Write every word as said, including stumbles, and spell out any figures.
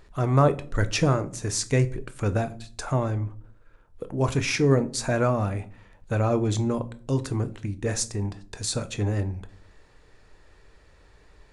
I might perchance escape it for that time, but what assurance had I that I was not ultimately destined to such an end?